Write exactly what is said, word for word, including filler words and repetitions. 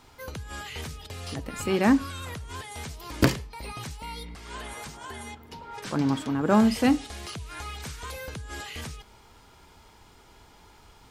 La tercera. Ponemos una bronce.